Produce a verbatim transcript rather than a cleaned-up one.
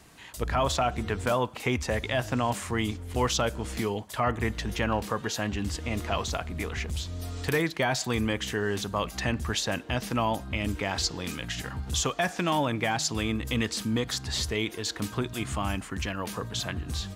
But Kawasaki developed K-Tech ethanol-free four-cycle fuel targeted to general-purpose engines and Kawasaki dealerships. Today's gasoline mixture is about ten percent ethanol and gasoline mixture. So ethanol and gasoline in its mixed state is completely fine for general-purpose engines.